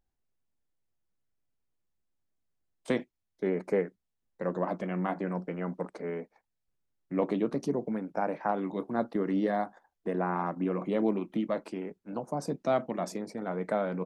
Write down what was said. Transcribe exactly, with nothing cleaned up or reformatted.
Sí, sí, es que creo que vas a tener más de una opinión porque lo que yo te quiero comentar es algo, es una teoría de la biología evolutiva que no fue aceptada por la ciencia en la década de los